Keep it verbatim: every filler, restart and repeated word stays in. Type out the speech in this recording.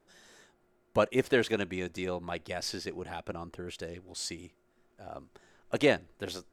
But if there's going to be a deal, my guess is it would happen on Thursday. We'll see. Um, again, there's a,